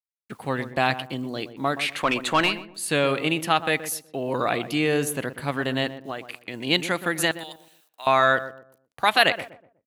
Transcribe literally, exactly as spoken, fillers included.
recorded back in late March twenty twenty. So any topics or ideas that are covered in it, like in the intro, for example, are prophetic.